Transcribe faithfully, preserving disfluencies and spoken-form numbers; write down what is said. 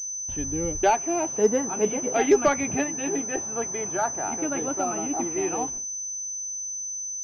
Should do it. Jackass? They did. They did. Are you fucking kidding? They think this is like being Jackass. You can like look on my YouTube channel.